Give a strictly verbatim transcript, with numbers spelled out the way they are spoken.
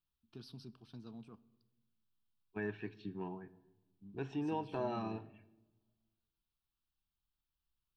quelles sont ses prochaines aventures. Ouais, effectivement, ouais. Mm. Bah, C'est sinon, différent t'as, de...